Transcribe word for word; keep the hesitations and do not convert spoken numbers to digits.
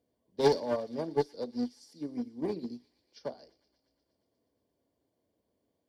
They are members of the Siriri tribe.